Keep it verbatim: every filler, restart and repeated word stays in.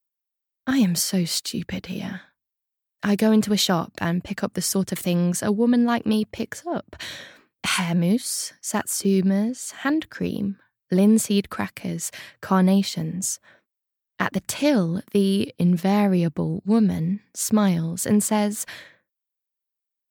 I am so stupid here. I go into a shop and pick up the sort of things a woman like me picks up. Hair mousse, satsumas, hand cream, linseed crackers, carnations. At the till, the invariable woman smiles and says,